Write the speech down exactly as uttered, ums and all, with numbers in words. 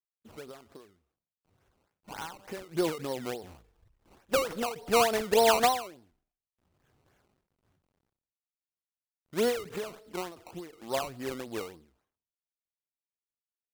He says, I'm through. I can't do it no more. There's no point in going on. We're just going to quit right here in the wilderness.